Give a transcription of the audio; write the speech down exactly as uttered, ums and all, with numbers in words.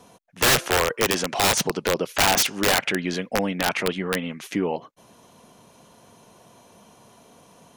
Therefore, it is impossible to build a fast reactor using only natural uranium fuel.